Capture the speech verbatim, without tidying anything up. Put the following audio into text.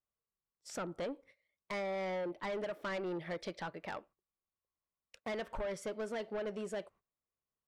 something, and I ended up finding her TikTok account. And of course, it was like one of these like